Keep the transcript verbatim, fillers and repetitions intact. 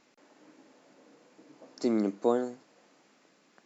ты меня понял